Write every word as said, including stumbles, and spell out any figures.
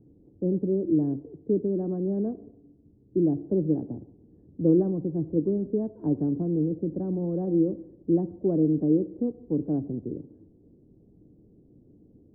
entre las siete de la mañana y las tres de la tarde. Doblamos esas frecuencias alcanzando en ese tramo horario las cuarenta y ocho por cada sentido.